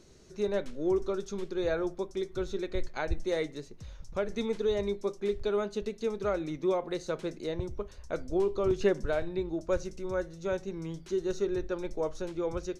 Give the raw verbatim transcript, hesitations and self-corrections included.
એને ગોળ કરીશું મિત્રો, યાર ઉપર ક્લિક કરશું એટલે કંઈક આ રીતે આવી જશે। ફરીથી મિત્રો એની ઉપર ક્લિક કરવાનું છે, ઠીક છે મિત્રો। આ લીધું આપણે સફેદ, એની ઉપર આ ગોળ કર્યું છે બ્રાન્ડિંગ ઓપાસિટીમાં જજો, અહીંથી નીચે જશો એટલે તમને એક ઓપ્શન જોવા મળશે